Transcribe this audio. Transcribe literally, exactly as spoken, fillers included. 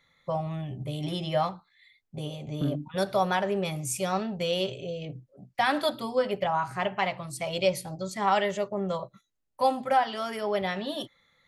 con un delirio de, de Mm. no tomar dimensión de eh, tanto tuve que trabajar para conseguir eso. Entonces ahora yo cuando compro algo digo, bueno, a mí